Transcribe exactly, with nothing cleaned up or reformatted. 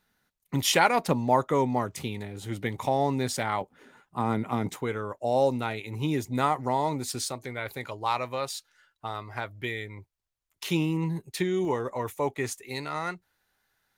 And shout out to Marco Martinez, who's been calling this out on, on Twitter all night. And he is not wrong. This is something that I think a lot of us um, have been keen to or, or focused in on.